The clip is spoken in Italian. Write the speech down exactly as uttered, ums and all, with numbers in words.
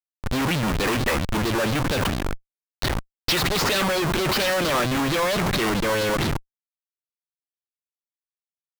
di richiudere gli occhi dell'aiutativo. Ci spostiamo oltreoceano a New York e New York.